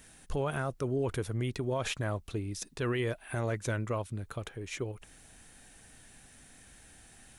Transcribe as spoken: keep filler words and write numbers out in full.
"Pour out the water for me to wash now, please." Daria Alexandrovna cut her short.